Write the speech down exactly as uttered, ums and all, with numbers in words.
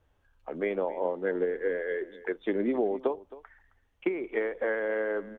almeno nelle eh, intenzioni di voto, che eh,